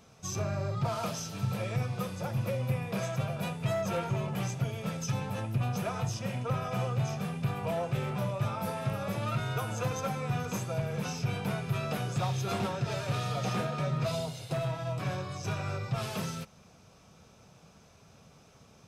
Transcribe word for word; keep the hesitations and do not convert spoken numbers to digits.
Masz jedno takie miejsce, gdzie lubisz być, śmiać się i kląć, pomimo lat. Dobrze, że jesteś, zawsze znajdziesz dla siebie kląć. Powiedz, że masz